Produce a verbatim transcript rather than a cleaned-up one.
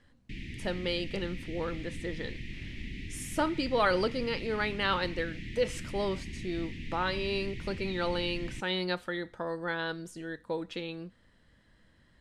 to make an informed decision. Some people are looking at you right now and they're this close to buying, clicking your link, signing up for your programs, your coaching.